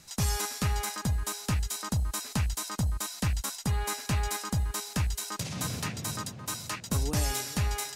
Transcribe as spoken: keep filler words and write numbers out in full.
Away.